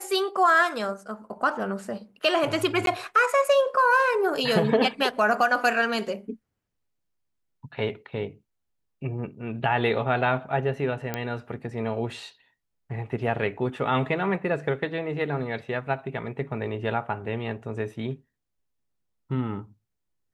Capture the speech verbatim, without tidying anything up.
cinco años, o, o cuatro, no sé. Que la gente siempre dice, hace cinco años. Y yo ya me acuerdo cuándo fue realmente. Ok, ok. Mm, Dale, ojalá haya sido hace menos, porque si no, uff, me sentiría recucho. Aunque no mentiras, creo que yo inicié la universidad prácticamente cuando inició la pandemia, entonces sí. Mm.